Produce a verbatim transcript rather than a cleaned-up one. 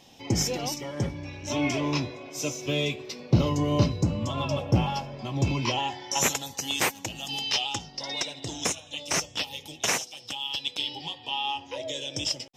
Step, step, zoom, zoom, sa fake, no room. Mga mata, namumula, asa ng trees. Alam mo ba, bawalan tusa, kahit sa biyahe kung isa ka dyan, ikay bumaba. I got a mission.